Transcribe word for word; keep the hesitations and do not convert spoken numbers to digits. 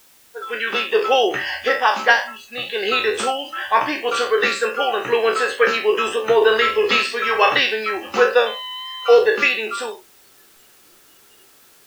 When you leave the pool, hip-hop got you sneaking heated tools on people to release and pull influences for evil dudes with more than lethal deeds for you. I'm leaving you with them or defeating two.